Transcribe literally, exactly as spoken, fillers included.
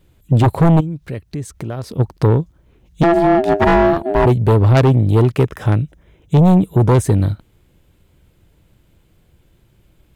ᱡᱚᱠᱷᱚᱱ ᱤᱧ practice class ᱚᱠᱛᱚ ᱤᱧ ᱜᱤᱫᱽᱨᱟᱹᱣᱟᱜ ᱵᱟᱹᱲᱤᱡ ᱵᱮᱵᱚᱦᱟᱨᱤᱧ ᱧᱮᱞ ᱠᱮᱫ ᱠᱷᱟᱱ ᱤᱧᱤᱧ ᱩᱫᱟᱹᱥ ᱮᱱᱟ ᱾